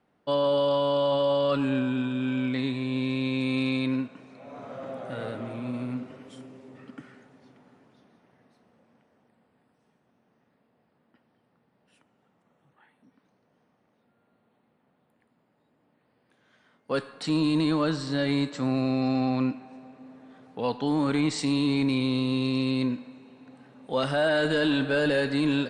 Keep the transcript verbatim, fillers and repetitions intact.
الضالين آمين. والتين والزيتون وطور سينين وهذا البلد